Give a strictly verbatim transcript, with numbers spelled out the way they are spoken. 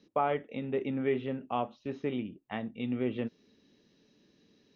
part in the invasion of Sicily and invasion